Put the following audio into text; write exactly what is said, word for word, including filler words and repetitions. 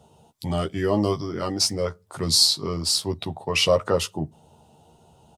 Na i onda ja mislim da kroz, svu tu košarkašku